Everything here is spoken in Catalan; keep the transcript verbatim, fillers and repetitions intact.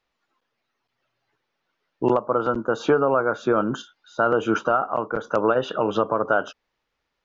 La presentació d'al·legacions s'ha d'ajustar al que estableix els apartats u.